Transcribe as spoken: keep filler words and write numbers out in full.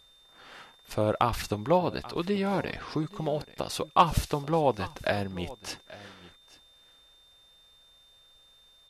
för Aftonbladet, och det gör det, sju komma åtta. Så Aftonbladet är mitt